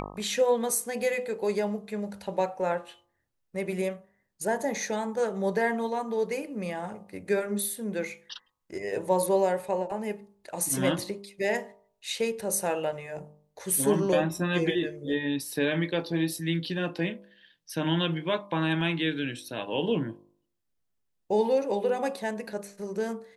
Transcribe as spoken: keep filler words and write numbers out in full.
Bir şey olmasına gerek yok. O yamuk yumuk tabaklar, ne bileyim. Zaten şu anda modern olan da o değil mi ya? G- Görmüşsündür. E, vazolar falan hep Hı. asimetrik ve şey tasarlanıyor. Tamam, ben Kusurlu sana bir görünümlü. e, seramik atölyesi linkini atayım. Sen ona bir bak, bana hemen geri dönüş sağla, olur mu? Olur olur ama kendi katıldığın